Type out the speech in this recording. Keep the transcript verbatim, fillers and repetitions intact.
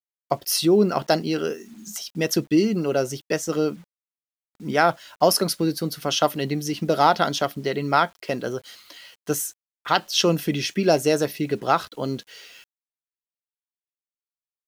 Optionen, auch dann ihre sich mehr zu bilden oder sich bessere, ja, Ausgangspositionen zu verschaffen, indem sie sich einen Berater anschaffen, der den Markt kennt. Also, das hat schon für die Spieler sehr, sehr viel gebracht und